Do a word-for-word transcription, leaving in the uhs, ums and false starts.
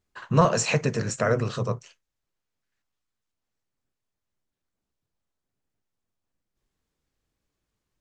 ناقص حتة الاستعداد للخطط.